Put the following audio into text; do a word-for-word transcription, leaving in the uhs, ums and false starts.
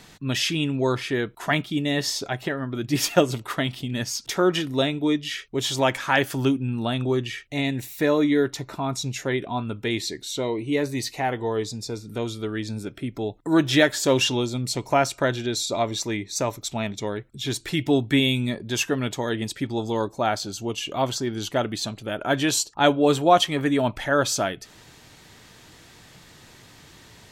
machine worship, crankiness. I can't remember the details of crankiness. Turgid language, which is like highfalutin language, and failure to concentrate on the basics. So he has these categories and says that those are the reasons that people reject socialism. So class prejudice, obviously self-explanatory. It's just people being discriminatory against people of lower classes, which obviously there's got to be some to that. I just, I was watching a video on Parasite.